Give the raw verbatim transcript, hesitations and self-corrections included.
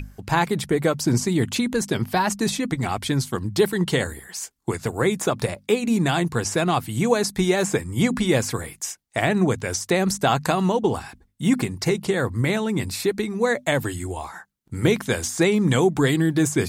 Package pickups and see your cheapest and fastest shipping options from different carriers, with rates up to eighty-nine percent off U S P S and U P S rates. And with the Stamps dot com mobile app, you can take care of mailing and shipping wherever you are. Make the same no-brainer decision